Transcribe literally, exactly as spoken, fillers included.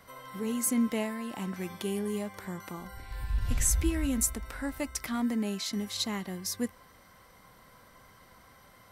Raisinberry and Regalia Purple experience the perfect combination of shadows with